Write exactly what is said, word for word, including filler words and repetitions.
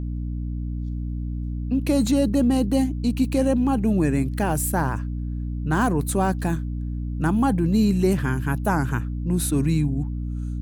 Nkeji edemede ikikere mmadụ nwere nke asaa na-arụtụ aka na mmadụ niile ha nhatanha n'usoro iwu.